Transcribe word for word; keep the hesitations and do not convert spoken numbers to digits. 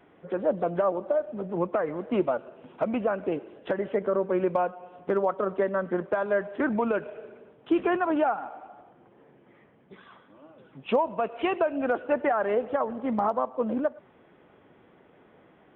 धंधा होता है, होता है, होती है बात, हम भी जानते हैं। छड़ी से करो पहली बात, फिर वाटर कैनन, फिर पैलेट, फिर बुलेट, ठीक है ना भैया। जो बच्चे रास्ते पे आ रहे हैं, क्या उनकी माँ बाप को नहीं लगता?